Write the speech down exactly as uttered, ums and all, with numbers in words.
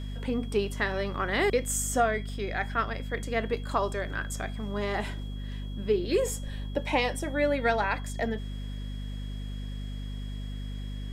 pink detailing on it. It's so cute. I can't wait for it to get a bit colder at night so I can wear these. The pants are really relaxed and the